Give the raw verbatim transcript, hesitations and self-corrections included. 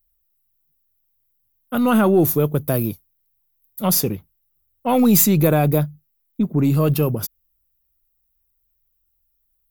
Anụ ọhịa wolf ekwetaghị. Ọ sịrị, ọnwa isii gara aga, i kwuru ihe ọjọọ gbasara